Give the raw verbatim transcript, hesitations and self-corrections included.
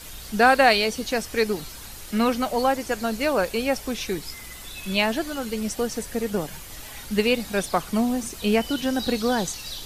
Да-да, я сейчас приду. Нужно уладить одно дело, и я спущусь. Неожиданно донеслось из коридора. Дверь распахнулась, и я тут же напряглась,